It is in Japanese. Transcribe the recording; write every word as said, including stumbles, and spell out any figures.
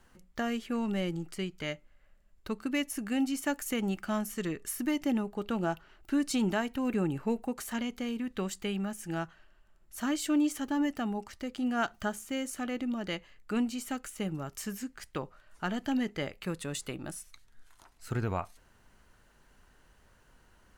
撤退表明について、特別軍事作戦に関するすべてのことがプーチン大統領に報告されているとしていますが、最初に定めた目的が達成されるまで軍事作戦は続くと改めて強調しています。それでは